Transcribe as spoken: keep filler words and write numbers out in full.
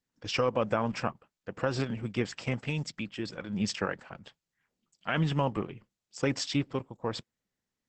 The show about Donald Trump, the president who gives campaign speeches at an Easter egg hunt. I'm Jamal Bowie, Slate's chief political correspondent.